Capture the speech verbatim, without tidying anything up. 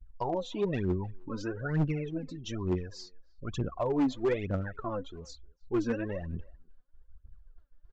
All she knew was that her engagement to Julius, which had always weighed on her conscience, was at an end.